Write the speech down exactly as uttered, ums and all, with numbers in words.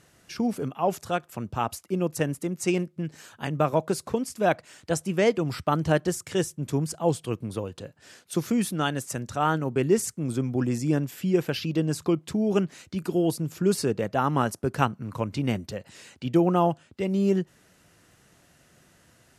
schuf im Auftrag von Papst Innozenz der Zehnte. ein barockes Kunstwerk, das die Weltumspanntheit des Christentums ausdrücken sollte. Zu Füßen eines zentralen Obelisken symbolisieren vier verschiedene Skulpturen die großen Flüsse der damals bekannten Kontinente: die Donau, der Nil,